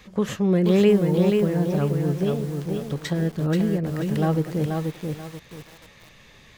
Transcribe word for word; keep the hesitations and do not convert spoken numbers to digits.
Ακούσουμε λίγο από ένα τραγούδι, το ξέρετε όλοι, για να καταλάβετε